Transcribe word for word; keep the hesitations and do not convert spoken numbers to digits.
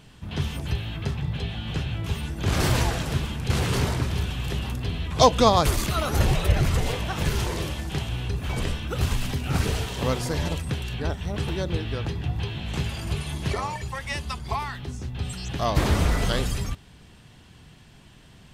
Oh God! I'm about to say, how to forget, how to forget it go. Don't forget the parts! Oh, thanks.